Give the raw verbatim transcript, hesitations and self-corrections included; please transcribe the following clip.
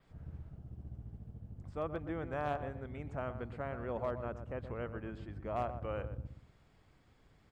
So I've been doing that, and in the meantime I've been trying real hard not to catch whatever it is she's got, but